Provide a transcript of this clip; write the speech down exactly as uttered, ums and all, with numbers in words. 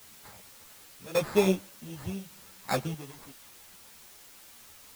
Let's say easy, I think it is